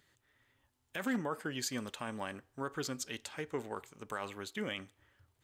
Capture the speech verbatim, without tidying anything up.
Every marker you see on the timeline represents a type of work that the browser is doing,